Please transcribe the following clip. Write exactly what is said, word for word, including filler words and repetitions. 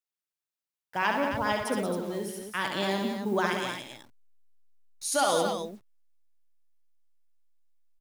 God replied to Moses, I am who I am. So,